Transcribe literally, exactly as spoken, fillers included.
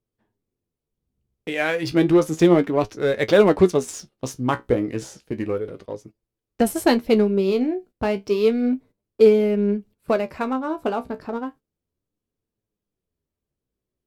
Ja, ich meine, du hast das Thema mitgebracht. Äh, erklär doch mal kurz, was, was Mukbang ist für die Leute da draußen. Das ist ein Phänomen, bei dem ähm, vor der Kamera, vor laufender Kamera,